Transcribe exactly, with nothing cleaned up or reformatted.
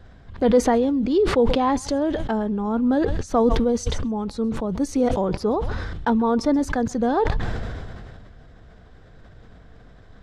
That is, I am the forecasted uh, normal southwest monsoon for this year also. A monsoon is considered